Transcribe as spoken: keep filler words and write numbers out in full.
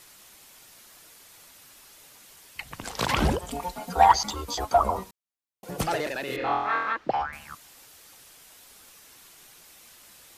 Last teacher bubble.